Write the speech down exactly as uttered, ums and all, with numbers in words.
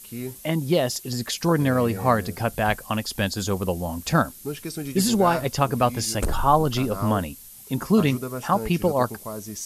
And yes, it is extraordinarily hard to cut back on expenses over the long term. This is why I talk about the psychology of money, including how people are